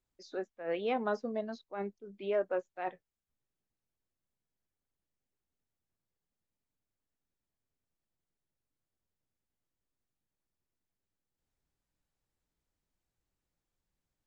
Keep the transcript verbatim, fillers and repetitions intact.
Su estadía, más o menos cuántos días va a estar.